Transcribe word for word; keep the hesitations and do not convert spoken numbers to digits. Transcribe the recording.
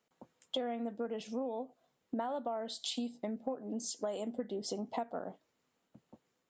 During the British rule, Malabar's chief importance lay in producing pepper.